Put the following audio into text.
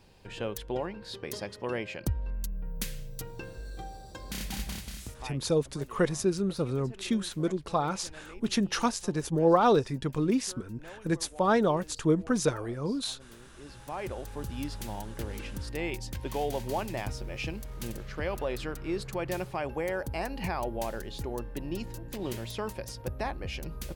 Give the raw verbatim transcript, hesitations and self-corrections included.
Show exploring space exploration. Himself to the criticisms of an obtuse middle class which entrusted its morality to policemen and its fine arts to impresarios. Is vital for these long-duration stays. The goal of one NASA mission, Lunar Trailblazer, is to identify where and how water is stored beneath the lunar surface. But that mission